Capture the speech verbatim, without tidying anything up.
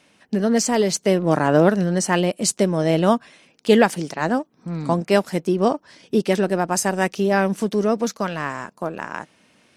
¿De dónde sale este borrador? ¿De dónde sale este modelo? ¿Quién lo ha filtrado? Mm. ¿Con qué objetivo? ¿Y qué es lo que va a pasar de aquí a un futuro pues con la, con la